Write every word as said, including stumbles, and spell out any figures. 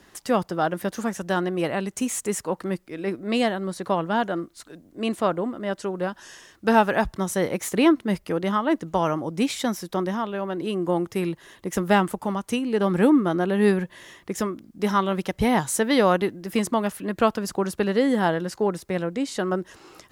teatervärlden, för jag tror faktiskt att den är mer elitistisk och mycket, mer än musikalvärlden. Min fördom, men jag tror det behöver öppna sig extremt mycket, och det handlar inte bara om auditions, utan det handlar om en ingång till liksom, vem får komma till i de rummen, eller hur liksom, det handlar om vilka pjäser vi gör. Det, det finns många, nu pratar vi skådespeleri här eller skådespelaraudition, men